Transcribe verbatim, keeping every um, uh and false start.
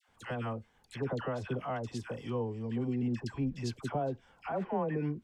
kind of get across to the artist that, yo, you know, maybe we need to tweak this, because I found in